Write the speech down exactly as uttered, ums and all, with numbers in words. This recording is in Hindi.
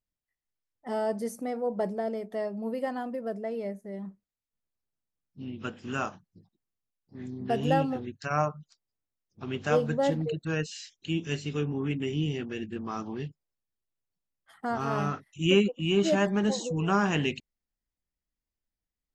अ, जिसमें वो बदला लेता है, मूवी का नाम भी बदला ही ऐसे है। बदला? बदला नहीं, मु- अमिताभ अमिताभ एक बार बच्चन की दे- तो ऐसी की ऐसी कोई मूवी नहीं है मेरे दिमाग में। हाँ हाँ, ये ये ये शायद मैंने मूवी है। सुना है, लेकिन